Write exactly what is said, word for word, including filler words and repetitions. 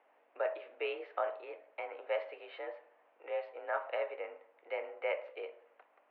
But if based on it and investigations there's enough evidence, then that's it.